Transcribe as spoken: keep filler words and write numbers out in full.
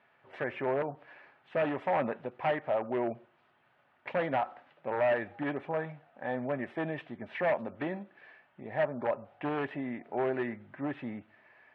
fresh oil. So you'll find that the paper will clean up the lathe beautifully, and when you're finished you can throw it in the bin. You haven't got dirty, oily, gritty